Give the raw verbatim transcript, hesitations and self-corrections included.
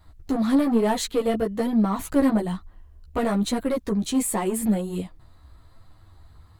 तुम्हाला निराश केल्याबद्दल माफ करा मला, पण आमच्याकडे तुमची साईझ नाहीये.